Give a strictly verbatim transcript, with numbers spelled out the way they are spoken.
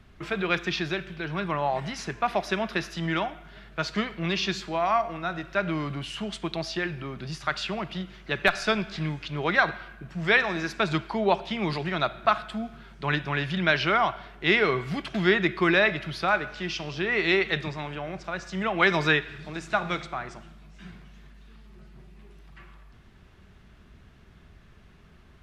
Le fait de rester chez elle toute la journée devant leur ordi, c'est pas forcément très stimulant, parce qu'on est chez soi, on a des tas de, de sources potentielles de, de distraction, et puis il n'y a personne qui nous, qui nous regarde. Vous pouvez aller dans des espaces de coworking, aujourd'hui il y en a partout dans les, dans les villes majeures, et euh, vous trouvez des collègues et tout ça avec qui échanger et être dans un environnement de travail stimulant. Vous voyez, dans des, dans des Starbucks par exemple.